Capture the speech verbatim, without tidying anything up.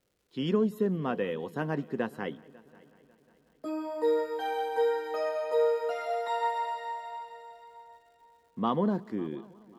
黄色い線までお下がりください。まもなく